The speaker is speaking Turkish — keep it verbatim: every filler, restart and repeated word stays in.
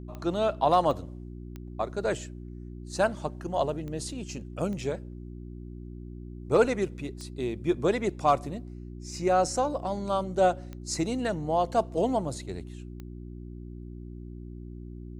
hakkını alamadın. Arkadaş, sen hakkımı alabilmesi için önce böyle bir böyle bir partinin siyasal anlamda seninle muhatap olmaması gerekir.